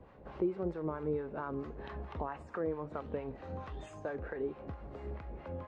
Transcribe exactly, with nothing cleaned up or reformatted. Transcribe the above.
These ones remind me of um, ice cream or something. So pretty.